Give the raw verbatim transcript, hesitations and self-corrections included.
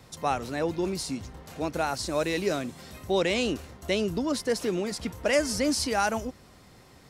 disparos, né, ou do homicídio contra a senhora Eliane. Porém, tem duas testemunhas que presenciaram o